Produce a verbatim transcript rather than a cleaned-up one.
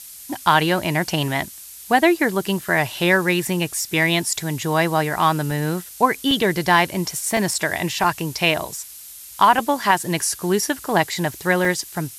Audio entertainment. Whether you're looking for a hair-raising experience to enjoy while you're on the move or eager to dive into sinister and shocking tales, Audible has an exclusive collection of thrillers from